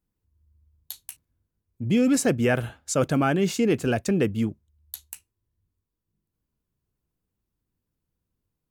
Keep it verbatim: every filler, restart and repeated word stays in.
Biyu bisa biyar sau tamanin shi ne talatin da biyu.